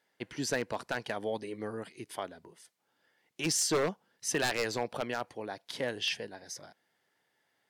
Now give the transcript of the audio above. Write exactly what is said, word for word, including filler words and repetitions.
est plus important qu'avoir des murs et de faire de la bouffe. Et ça, c'est la raison première pour laquelle je fais de la restauration.